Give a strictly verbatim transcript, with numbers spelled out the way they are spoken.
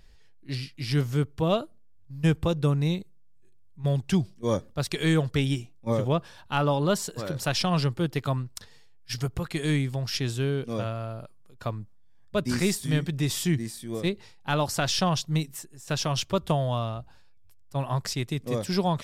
je veux pas ne pas donner mon tout. Ouais. Parce qu'eux ont payé. Ouais. Tu vois? Alors là, ouais. comme ça change un peu. T'es comme, je veux pas qu'eux, ils vont chez eux ouais. euh, comme, pas déçu. Triste, mais un peu déçus. Déçu, ouais. Alors ça change, mais ça change pas ton, euh, ton anxiété. T'es ouais. toujours anxieux.